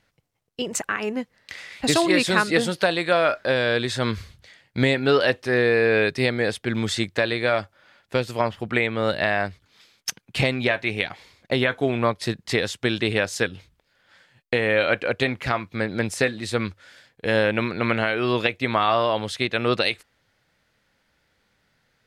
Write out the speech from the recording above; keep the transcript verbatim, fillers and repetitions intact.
ens egne personlige jeg, jeg synes, kampe. Jeg synes, der ligger øh, ligesom med, med at øh, det her med at spille musik, der ligger først og fremmest problemet er, kan jeg det her? Er jeg god nok til, til at spille det her selv? Øh, og, og den kamp, man, man selv ligesom, øh, når, når man har øvet rigtig meget, og måske der er noget, der ikke